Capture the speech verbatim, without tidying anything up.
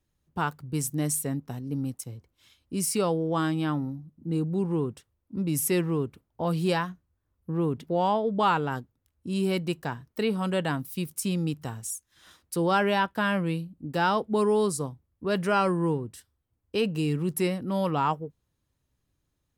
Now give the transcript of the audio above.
Park Business Center Limited, isi ọwụwa anyanwụ Negbu Road, Mbaise Road, Ohia Road. Kwụọ ụgbọala ihe dịka three hundred fifty meters, tụgharịa aka nri gaa okporo ụzọ Federal Road, ị ga-erute n'ụlọ akwụkwọ